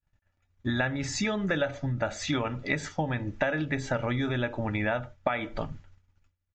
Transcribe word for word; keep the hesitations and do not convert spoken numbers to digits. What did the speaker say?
La misión de la fundación es fomentar el desarrollo de la comunidad Python.